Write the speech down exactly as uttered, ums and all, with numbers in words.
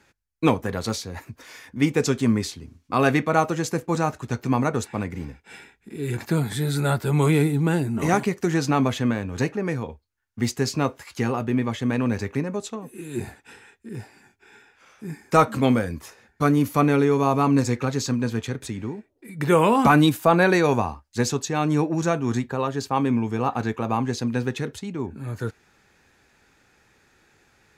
No teda zase, víte, co tím myslím. Ale vypadá to, že jste v pořádku, tak to mám radost, pane Greene. Jak to, že znáte moje jméno? Jak, jak to, že znám vaše jméno? Řekli mi ho. Vy jste snad chtěl, aby mi vaše jméno neřekli, nebo co? Tak moment. Paní Faneliová vám neřekla, že sem dnes večer přijdu? Kdo? Paní Faneliová ze sociálního úřadu říkala, že s vámi mluvila a řekla vám, že sem dnes večer přijdu. No to...